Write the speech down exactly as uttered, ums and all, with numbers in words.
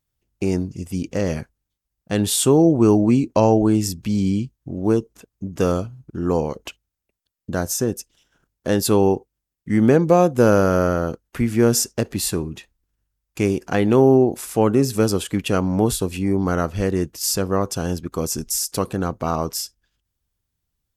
in the air. And so will we always be with the Lord. That's it. And so remember the previous episode. Okay, I know for this verse of scripture, most of you might have heard it several times because it's talking about